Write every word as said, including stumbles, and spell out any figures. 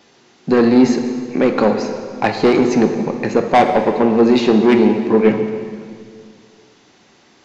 The Liz Makers are here in Singapore as a part of a conversation breeding program.